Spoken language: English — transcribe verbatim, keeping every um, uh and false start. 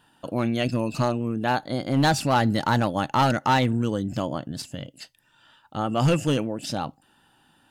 Onyeka Okongwu. That and, and that's why I, I don't like. I I really don't like this pick. Uh, but hopefully it works out.